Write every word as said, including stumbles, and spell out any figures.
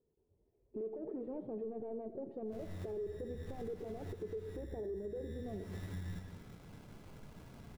Les conclusions sont généralement confirmées car les prédictions indépendantes effectuées par les modèles dynamiques.